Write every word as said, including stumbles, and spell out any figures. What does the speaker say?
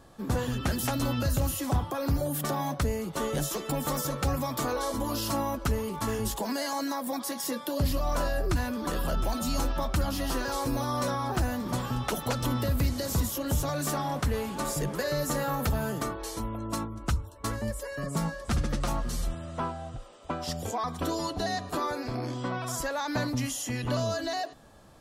Même ça nos baisons, on suivra pas le move tenté. Y'a ceux qu'on fait, ceux qu'on le ventre la bouche remplie. Ce qu'on met en avant, c'est que c'est toujours les mêmes. Les vrais bandits ont pas peur, G G à mort la haine. Pourquoi tout est vide si sous le sol c'est rempli? C'est baiser en vrai. J'crois que tout déconne. C'est la même du sud au Népal.